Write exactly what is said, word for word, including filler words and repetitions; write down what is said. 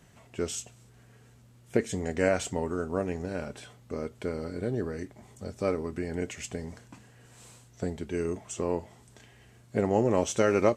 just fixing a gas motor and running that. But uh, at any rate, I thought it would be an interesting thing to do. So in a moment I'll start it up